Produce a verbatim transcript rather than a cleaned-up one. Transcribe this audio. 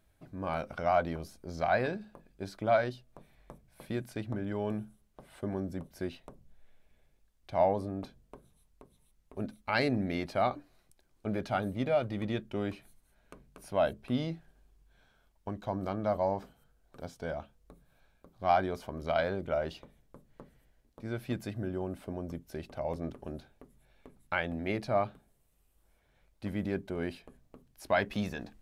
mal Radius Seil ist gleich vierzig Millionen fünfundsiebzigtausend und ein Meter. Und wir teilen wieder, dividiert durch zwei Pi und kommen dann darauf, dass der Radius vom Seil gleich diese vierzig Millionen fünfundsiebzigtausend und ein Meter dividiert durch zwei Pi sind.